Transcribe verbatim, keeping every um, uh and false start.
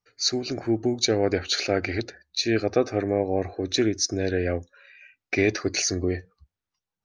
Сүүлэнхүү бөгж аваад явчихлаа гэхэд чи гадаад хормойгоор хужир эзнээрээ яв гээд хөдөлсөнгүй.